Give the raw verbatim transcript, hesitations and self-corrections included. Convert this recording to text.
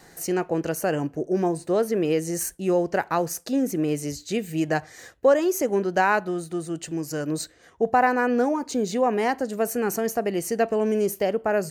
Vacina contra sarampo, uma aos doze meses e outra aos quinze meses de vida. Porém, segundo dados dos últimos anos, o Paraná não atingiu a meta de vacinação estabelecida pelo Ministério para as